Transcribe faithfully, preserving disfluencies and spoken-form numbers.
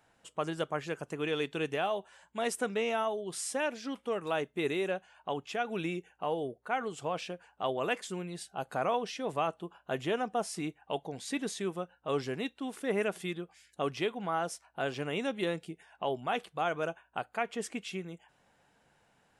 os padrinhos a partir da categoria Leitor Ideal, mas também ao Sérgio Torlai Pereira, ao Thiago Lee, ao Carlos Rocha, ao Alex Nunes, a Carol Chiovato, a Diana Passi, ao Concílio Silva, ao Janito Ferreira Filho, ao Diego Mas, a Janaína Bianchi, ao Mike Bárbara, a Kátia Schettini,